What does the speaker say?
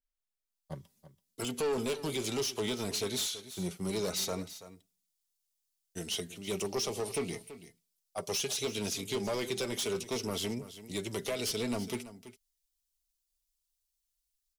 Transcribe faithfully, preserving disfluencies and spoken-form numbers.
Λοιπόν, έχουμε και δηλώσεις που για να ξέρεις στην εφημερίδα Σαν για τον Κώστα Φορτούλη. Αποσύρθηκε από την εθνική ομάδα και ήταν εξαιρετικός μαζί μου, γιατί με κάλεσε, λέει, να μου πει